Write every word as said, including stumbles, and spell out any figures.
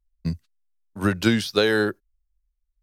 reduce their